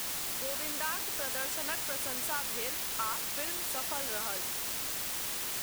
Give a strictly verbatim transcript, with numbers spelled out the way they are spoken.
गोविंदाक प्रदर्शनक प्रशंसा भेल आ फिल्म सफल रहल।